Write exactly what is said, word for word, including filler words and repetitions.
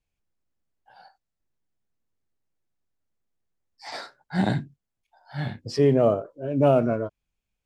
Sí, no, no, no, no.